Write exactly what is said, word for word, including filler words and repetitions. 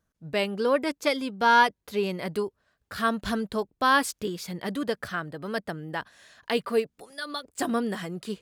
ꯕꯦꯡꯒꯂꯣꯔꯗ ꯆꯠꯂꯤꯕ ꯇ꯭ꯔꯦꯟ ꯑꯗꯨ ꯈꯥꯝꯐꯝ ꯊꯣꯛꯄ ꯁ꯭ꯇꯦꯁꯟ ꯑꯗꯨꯗ ꯈꯥꯝꯗꯕ ꯃꯇꯝꯗ ꯑꯩꯈꯣꯏ ꯄꯨꯝꯅꯃꯛ ꯆꯃꯝꯅꯍꯟꯈꯤ ꯫